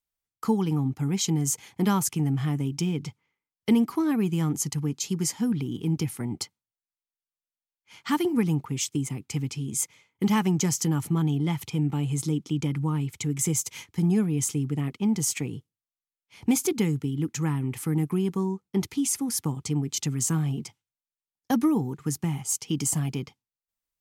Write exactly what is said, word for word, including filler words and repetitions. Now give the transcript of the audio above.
calling on parishioners and asking them how they did, an inquiry the answer to which he was wholly indifferent. Having relinquished these activities, and having just enough money left him by his lately dead wife to exist penuriously without industry, Mister Dobey looked round for an agreeable and peaceful spot in which to reside. Abroad was best, he decided.